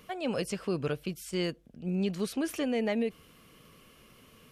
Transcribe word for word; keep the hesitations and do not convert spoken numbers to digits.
этих выборов, ведь недвусмысленные намеки